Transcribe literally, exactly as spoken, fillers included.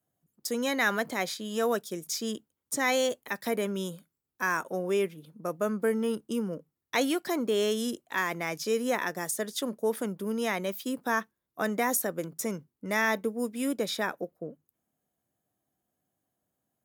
tun yana matashi ya wakilci Taye Academy a Owerri, babban birnin Imo. Ayyukan da ya yi a Najeriya a Gasar Cin Kofin Duniya na FIFA Under saba'in na dubu biyu da sha uku.